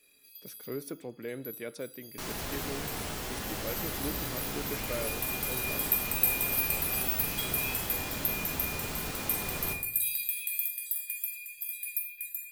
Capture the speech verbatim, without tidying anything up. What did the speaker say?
Das größte Problem der derzeitigen Gesetzgebung ist die äußerst lückenhafte Besteuerung von Grundlagen.